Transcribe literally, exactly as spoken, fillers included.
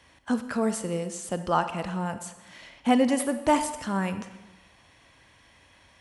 "Of course it is," said Blockhead Hans, "and it is the best kind."